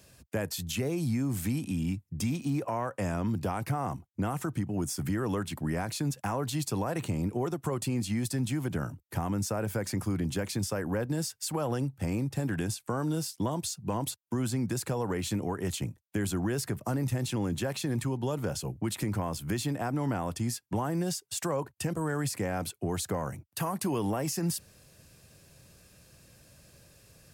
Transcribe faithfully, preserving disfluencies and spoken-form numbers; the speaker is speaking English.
That's J U V E D E R M dot com. Not for people with severe allergic reactions, allergies to lidocaine, or the proteins used in Juvederm. Common side effects include injection site redness, swelling, pain, tenderness, firmness, lumps, bumps, bruising, discoloration, or itching. There's a risk of unintentional injection into a blood vessel, which can cause vision abnormalities, blindness, stroke, temporary scabs, or scarring. Talk to a licensed